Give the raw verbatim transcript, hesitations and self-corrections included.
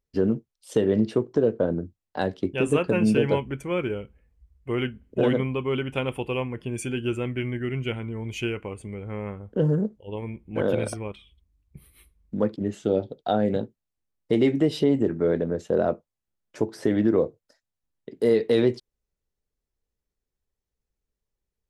Canım seveni çoktur efendim. Ya Erkekte de zaten şey kadında da. muhabbeti var ya. Böyle oyununda böyle bir tane fotoğraf makinesiyle gezen birini görünce hani onu şey yaparsın böyle. Ha, adamın makinesi Ee, var. Makinesi var. Aynen. Hele bir de şeydir böyle mesela. Çok sevilir o. E, evet